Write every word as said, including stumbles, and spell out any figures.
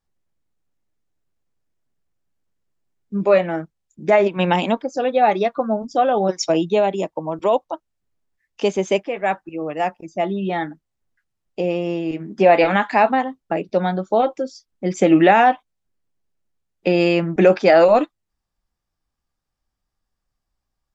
Bueno, ya y me imagino que solo llevaría como un solo bolso, ahí llevaría como ropa que se seque rápido, ¿verdad? Que sea liviana. Eh, llevaría una cámara para ir tomando fotos, el celular, eh, bloqueador,